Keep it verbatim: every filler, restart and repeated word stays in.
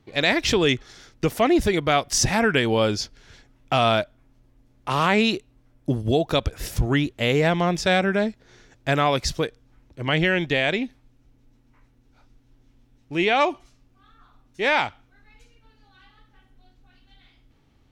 And actually, the funny thing about Saturday was uh, I woke up at three a.m. on Saturday, and I'll explain. Am I hearing Daddy? Leo? Yeah. We're ready to go to the Lilac Festival in twenty minutes.